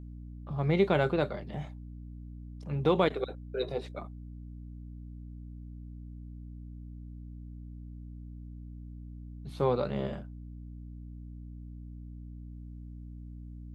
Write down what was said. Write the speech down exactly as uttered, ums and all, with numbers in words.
アメリカ楽だからね。ドバイとか、それ確か。そうだね。